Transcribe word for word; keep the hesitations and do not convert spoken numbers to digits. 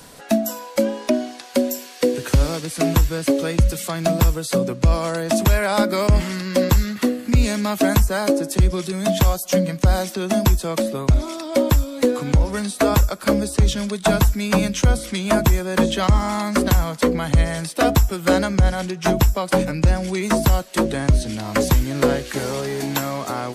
The club isn't the best place to find a lover, so the bar is where I go. Mm-hmm. Me and my friends at the table doing shots, drinking faster than we talk slow. Come over and start a conversation with just me, and trust me, I'll give it a chance. Now take my hand, stop, Havana Man on the jukebox, and then we start to dance. And I'm singing like, girl, you know I